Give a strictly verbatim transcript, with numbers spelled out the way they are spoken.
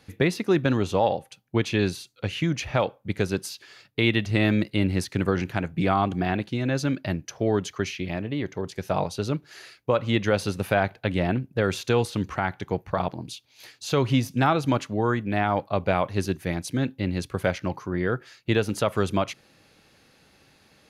basically been resolved, which is a huge help because it's aided him in his conversion kind of beyond Manichaeanism and towards Christianity or towards Catholicism. But he addresses the fact, again, there are still some practical problems. So he's not as much worried now about his advancement in his professional career. He doesn't suffer as much